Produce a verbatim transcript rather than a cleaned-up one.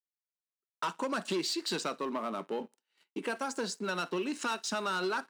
ακόμα και οι Sixers θα τόλμαγα να πω, η κατάσταση στην Ανατολή θα ξανααλλάξει